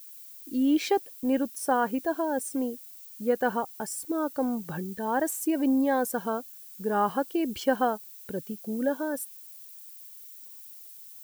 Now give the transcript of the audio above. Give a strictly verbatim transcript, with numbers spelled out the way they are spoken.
ईषत् निरुत्साहितः अस्मि यतः अस्माकं भण्डारस्य विन्यासः ग्राहकेभ्यः प्रतिकूलः अस्ति।